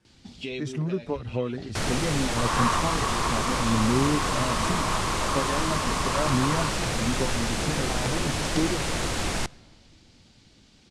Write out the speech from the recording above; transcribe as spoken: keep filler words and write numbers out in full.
besluttet på at holde eskaleringen under kontrol med noget garanti, for Danmark kan gøre mere, hvad angår militær og støtte.